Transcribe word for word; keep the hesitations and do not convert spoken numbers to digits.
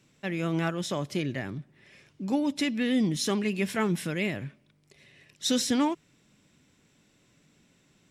lärjungar och sa till dem: gå till byn som ligger framför er. Så snart